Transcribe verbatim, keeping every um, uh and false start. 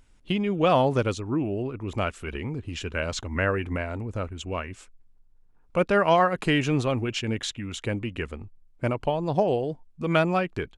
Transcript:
He knew well that as a rule it was not fitting that he should ask a married man without his wife. But there are occasions on which an excuse can be given, and upon the whole the men liked it.